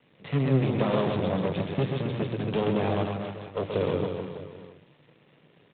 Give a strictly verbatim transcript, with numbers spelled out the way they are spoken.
ten million miles in number, the distance that the build out of the